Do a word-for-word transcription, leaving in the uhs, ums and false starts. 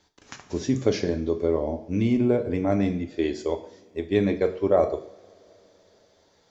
Così facendo, però, Neil rimane indifeso e viene catturato.